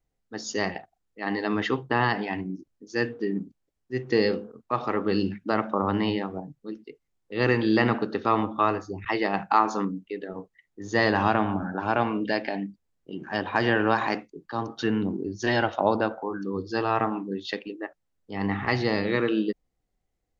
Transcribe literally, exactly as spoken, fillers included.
بس يعني لما شفتها يعني زاد زدت فخر بالحضارة الفرعونية، وبعد قلت غير اللي أنا كنت فاهمه خالص، يعني حاجة أعظم من كده. وإزاي الهرم الهرم ده كان الحجر الواحد كان طن، وإزاي رفعوه ده كله، وإزاي الهرم بالشكل ده. يعني حاجة غير